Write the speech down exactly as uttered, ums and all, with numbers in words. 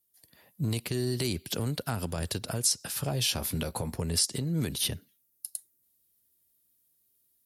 Nickel lebt und arbeitet als freischaffender Komponist in München.